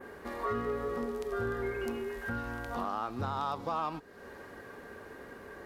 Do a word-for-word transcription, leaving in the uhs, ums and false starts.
Она вам